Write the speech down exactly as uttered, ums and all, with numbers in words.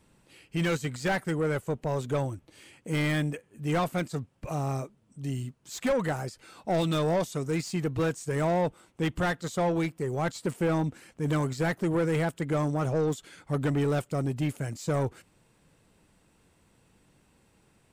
He knows exactly where that football is going. And the offensive uh, the skill guys all know also. They see the blitz. They all they practice all week. They watch the film. They know exactly where they have to go and what holes are going to be left on the defense. So